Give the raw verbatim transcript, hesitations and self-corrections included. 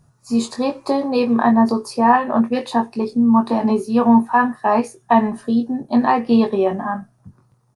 Sie strebte neben einer sozialen und wirtschaftlichen Modernisierung Frankreichs einen Frieden in Algerien an.